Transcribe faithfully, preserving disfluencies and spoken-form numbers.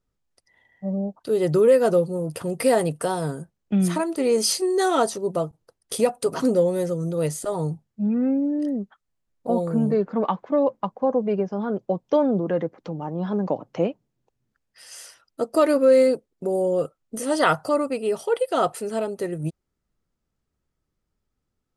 어, 또 이제 노래가 너무 경쾌하니까 음, 사람들이 신나가지고 막 기합도 막 넣으면서 운동했어. 음. 어, 어, 근데 그럼 아쿠로, 아쿠아로빅에서 한 어떤 노래를 보통 많이 하는 것 같아? 아쿠아로빅, 뭐, 근데 사실 아쿠아로빅이 허리가 아픈 사람들을